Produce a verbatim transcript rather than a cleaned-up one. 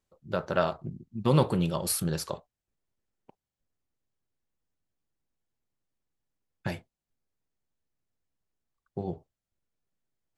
だったら、どの国がおすすめですか？はい。お、